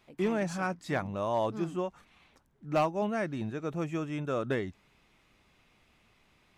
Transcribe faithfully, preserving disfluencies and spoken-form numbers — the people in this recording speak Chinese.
因为他讲了哦，嗯、就是说劳工在领这个退休金的累